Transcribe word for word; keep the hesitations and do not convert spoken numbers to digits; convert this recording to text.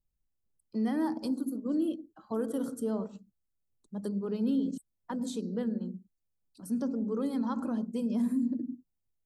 ان انا انتوا تدوني حريه الاختيار، ما تجبرنيش، محدش يجبرني. بس انتوا تجبروني انا هكره الدنيا.